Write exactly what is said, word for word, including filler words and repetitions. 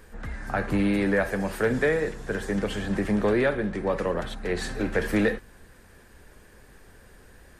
Aquí le hacemos frente trescientos sesenta y cinco días, veinticuatro horas. Es el perfil